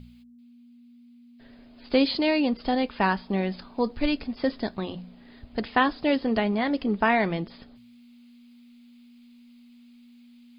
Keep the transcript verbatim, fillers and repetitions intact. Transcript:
Stationary and static fasteners hold pretty consistently, but fasteners in dynamic environments